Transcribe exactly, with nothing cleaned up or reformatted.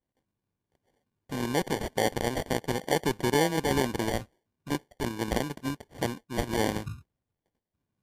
Die Motorradfahrerin hat ihr Auto Tirreno d'Alembria bis zum Gemeindegebiet von Marione.